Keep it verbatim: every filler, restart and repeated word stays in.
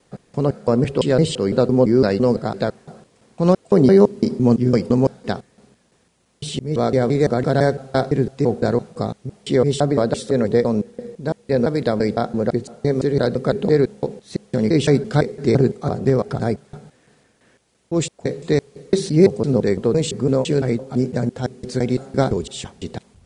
この人はメシトシアメシといたとも言うがいのがいた。このようによいもよいのもいた。メシはやびがからやがいるっておだろうか。メシをメシャビは出してので読んで、だってなびたもいた村別で祭りだとかと出ると、聖書に書いてあるあではないか。こうして、イエスのでとメシグの集内に対立が生じた。